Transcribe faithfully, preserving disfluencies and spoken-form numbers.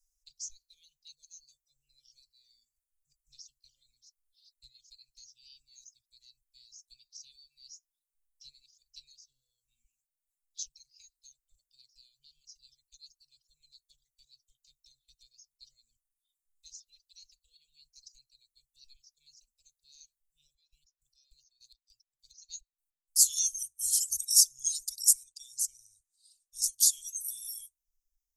exactamente igual a, la, a una red de, de, de subterráneos. Tiene diferentes líneas, diferentes conexiones, tiene, tiene su, su tarjeta para poder hacer las mismas y las recargas de la forma en la cual recargas cualquier tarjeta de subterráneo. Es una experiencia, creo yo, muy interesante a la cual podríamos comenzar para poder movernos por toda la ciudad de La Paz. ¿Te parece bien? Sí, me, me parece muy interesante esa, esa opción. Eh,